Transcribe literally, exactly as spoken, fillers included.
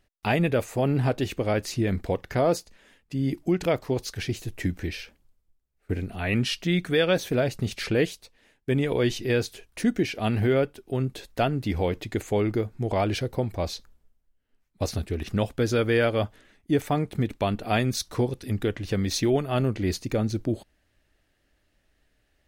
Eine davon hatte ich bereits hier im Podcast, die Ultrakurzgeschichte typisch. Für den Einstieg wäre es vielleicht nicht schlecht, wenn ihr euch erst typisch anhört und dann die heutige Folge Moralischer Kompass. Was natürlich noch besser wäre, ihr fangt mit Band eins Kurt in göttlicher Mission an und lest die ganze Buch.